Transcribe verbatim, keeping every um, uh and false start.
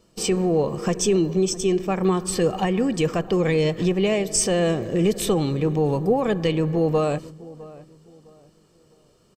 Всего хотим внести информацию о людях, которые являются лицом любого города, любого